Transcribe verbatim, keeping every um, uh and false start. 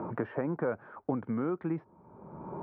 Geschenke und möglichst